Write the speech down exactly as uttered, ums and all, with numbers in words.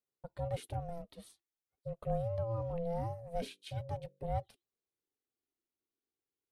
tocando instrumentos, incluindo uma mulher vestida de preto